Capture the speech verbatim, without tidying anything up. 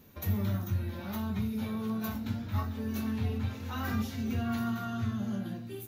थोड़ा मेरा भी होगा अपना ये आशिया।